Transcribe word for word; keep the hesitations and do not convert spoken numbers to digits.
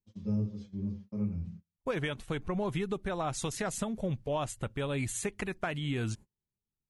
os dados da segurança do Paraná. O evento foi promovido pela associação composta pelas secretarias